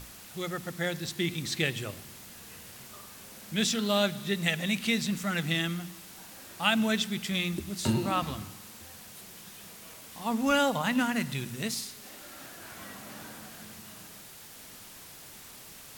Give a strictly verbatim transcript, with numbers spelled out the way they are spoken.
whoever prepared the speaking schedule. Mister Love didn't have any kids in front of him. I'm wedged between, what's the problem? Oh, well, I know how to do this.